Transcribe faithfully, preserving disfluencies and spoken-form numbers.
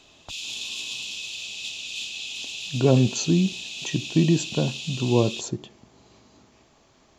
гонцы четыреста двадцать